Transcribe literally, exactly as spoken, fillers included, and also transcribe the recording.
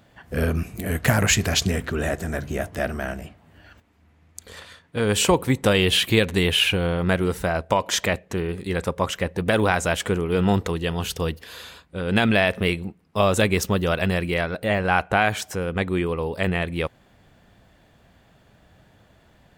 károsítás nélkül lehet energiát termelni. Sok vita és kérdés merül fel Paks kettő, illetve a Paks kettő beruházás körül. Ön mondta ugye most, hogy nem lehet még az egész magyar energiaellátást megújuló energia